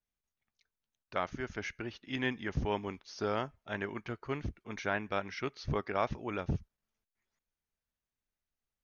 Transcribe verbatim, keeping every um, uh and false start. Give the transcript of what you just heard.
Dafür verspricht ihnen ihr Vormund Sir eine Unterkunft und scheinbaren Schutz vor Graf Olaf.